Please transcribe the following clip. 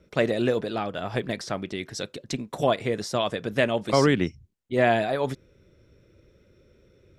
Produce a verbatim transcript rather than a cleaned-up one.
played it a little bit louder. I hope next time we do, because I didn't quite hear the start of it. But then obviously... Oh, really? Yeah, I obviously...